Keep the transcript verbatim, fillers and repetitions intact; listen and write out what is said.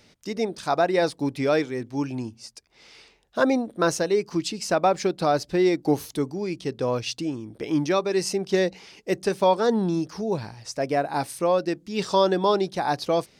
دیدیم خبری از قوطی‌های ردبول نیست. همین مسئله کوچیک سبب شد تا از پی گفتگویی که داشتیم به اینجا برسیم که اتفاقا نیکو هست اگر افراد بی خانمانی که اطراف